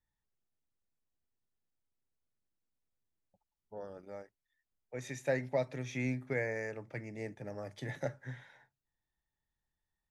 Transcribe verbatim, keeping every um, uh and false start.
Buono, dai. Poi se stai in quattro cinque non paghi niente la macchina.